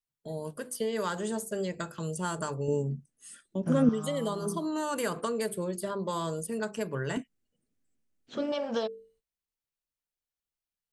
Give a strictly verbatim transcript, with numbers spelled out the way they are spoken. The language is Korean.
어, 그치. 와주셨으니까 감사하다고. 어, 그럼 유진이 너는 아, 선물이 어떤 게 좋을지 한번 생각해 볼래? 손님들